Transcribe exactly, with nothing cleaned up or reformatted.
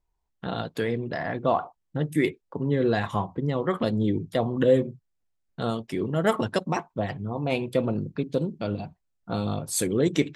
À, tụi em đã gọi nói chuyện cũng như là họp với nhau rất là nhiều trong đêm. Ờ, kiểu nó rất là cấp bách và nó mang cho mình một cái tính gọi là ờ, xử lý kịp